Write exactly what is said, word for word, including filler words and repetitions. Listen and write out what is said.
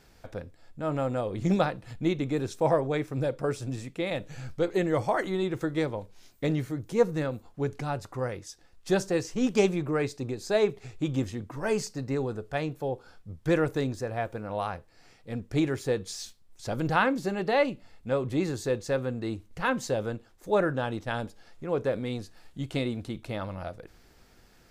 happen. No, no, no. You might need to get as far away from that person as you can. But in your heart, you need to forgive them. And you forgive them with God's grace. Just as He gave you grace to get saved, He gives you grace to deal with the painful, bitter things that happen in life. And Peter said, seven times in a day? No, Jesus said seventy times seven, four hundred ninety times. You know what that means? You can't even keep count of it.